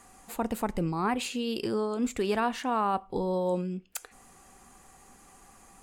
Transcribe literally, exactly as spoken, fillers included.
foarte, foarte mari și, uh, nu știu, era așa... Uh,